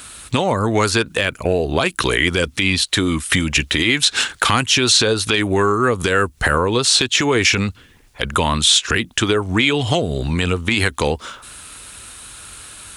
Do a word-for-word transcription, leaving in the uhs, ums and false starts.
Nor was it at all likely that these two fugitives, conscious as they were of their perilous situation, had gone straight to their real home in a vehicle.